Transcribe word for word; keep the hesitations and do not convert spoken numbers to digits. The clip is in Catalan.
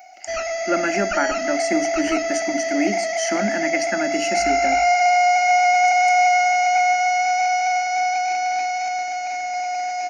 La major part dels seus projectes construïts són en aquesta mateixa ciutat.